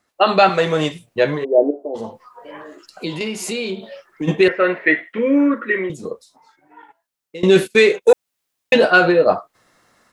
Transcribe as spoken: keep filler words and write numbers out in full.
Rambam Maïmonide, il y a neuf cents ans. Il dit si une personne fait toutes les mitzvot et ne fait aucune avéra,